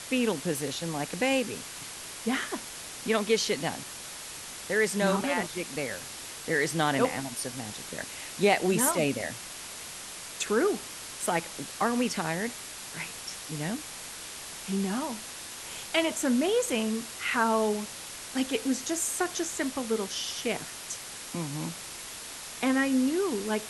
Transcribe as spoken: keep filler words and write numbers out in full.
fetal position like a baby. Yeah. You don't get shit done. There is no, no. magic there. There is not an nope. ounce of magic there. Yet we no. stay there. True. It's like, aren't we tired? Right. You know? I know. And it's amazing how, like, it was just such a simple little shift. Mm-hmm. And I knew, like,